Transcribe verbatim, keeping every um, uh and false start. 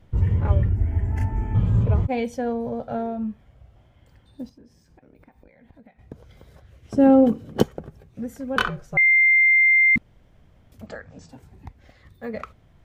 Oh. Okay, so, um, this is gonna be kind of weird. Okay. So, this is what it looks like. Dirt and stuff. Okay.